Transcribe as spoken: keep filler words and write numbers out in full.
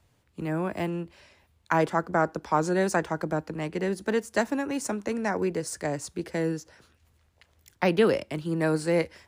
you know, and I talk about the positives, I talk about the negatives, but it's definitely something that we discuss because I do it and he knows it.